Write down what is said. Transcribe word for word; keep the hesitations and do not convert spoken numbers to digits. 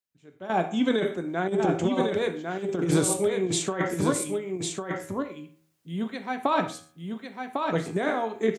Bad, even if the ninth yeah, or twelfth pitch ninth or is a swing strike three, is a swing strike three, you get high fives. You get high fives. Like now, it's